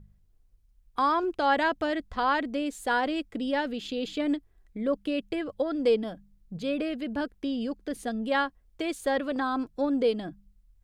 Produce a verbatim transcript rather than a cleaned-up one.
आमतौरा पर थाह्‌र दे सारे क्रियाविशेशण लोकेटिव होंदे न जेह्‌ड़े विभक्ती युक्त संज्ञा ते सर्वनाम होंदे न।